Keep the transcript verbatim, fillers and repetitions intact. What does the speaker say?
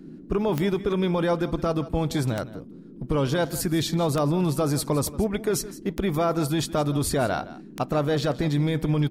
promovido pelo Memorial Deputado Pontes Neto. O projeto se destina aos alunos das escolas públicas e privadas do estado do Ceará, através de atendimento monitorado